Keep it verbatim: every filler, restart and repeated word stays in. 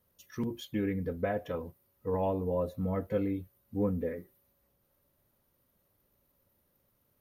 Troops during the battle, Rall was mortally wounded.